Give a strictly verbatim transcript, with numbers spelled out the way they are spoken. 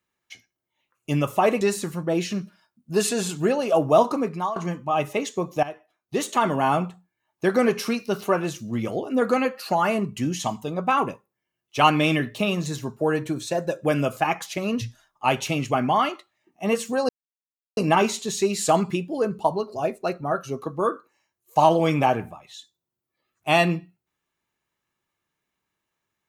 In the fight against disinformation, this is really a welcome acknowledgement by Facebook that this time around, they're going to treat the threat as real and they're going to try and do something about it. John Maynard Keynes is reported to have said that when the facts change, I change my mind. And it's really nice to see some people in public life like Mark Zuckerberg following that advice. And